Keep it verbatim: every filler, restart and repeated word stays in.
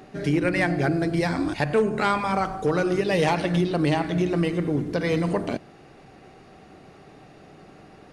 තීරණයක් ගන්න ගියාම හැට උටාමාරක් කොළ ලියලා එහාට ගිහිල්ලා මෙහාට ගිහිල්ලා මේකට උත්තර එනකොට